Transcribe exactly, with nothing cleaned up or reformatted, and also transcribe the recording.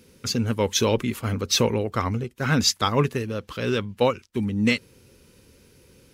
altså han har vokset op i, fra han var tolv år gammel, ikke? Der har hans dagligdag været præget af vold, dominant,